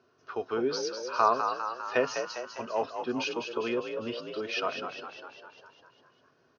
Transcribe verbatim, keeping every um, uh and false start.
Porös, hart, fest und auch dünn strukturiert, nicht durchscheinend.